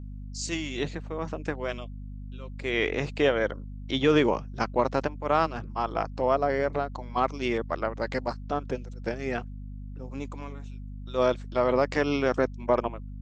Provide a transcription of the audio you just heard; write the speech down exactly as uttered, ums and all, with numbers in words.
Sí, es que fue bastante bueno. Lo que es que, a ver, y yo digo, la cuarta temporada no es mala. Toda la guerra con Marley, eh, la verdad que es bastante entretenida. Lo único malo es, lo del- la verdad que el retumbar no me